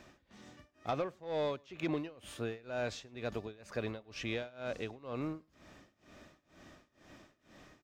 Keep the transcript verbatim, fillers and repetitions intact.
Adolfo Txiki Muñoz, dela sindikatuko idazkari nagusia, egunon.